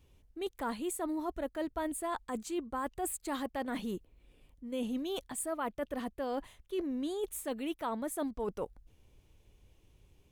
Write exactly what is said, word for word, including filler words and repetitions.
मी काही समूह प्रकल्पांचा अजिबातच चाहता नाही. नेहमी असं वाटत राहतं की मीच सगळी कामं संपवतो.